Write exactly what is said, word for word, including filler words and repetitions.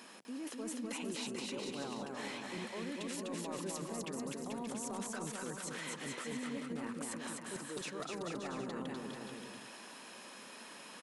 Edith wasn't patient to get well. In order to fill Margaret's bedroom with all the soft comforts and pretty knickknacks with which her own abounded.